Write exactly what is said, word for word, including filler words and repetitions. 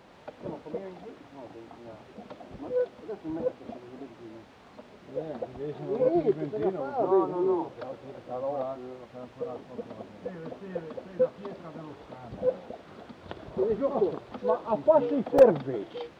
No, come anche? No, ma adesso non è che c'è il benzina. Eh, invece non c'è il benzina. No, no, no. Allora, c'è ancora la pietra dello scambio. Ma a parte i ferveci.